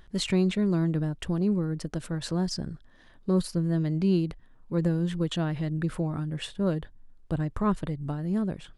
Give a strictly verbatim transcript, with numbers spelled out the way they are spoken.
The stranger learned about twenty words at the first lesson. Most of them, indeed, were those which I had before understood, but I profited by the others.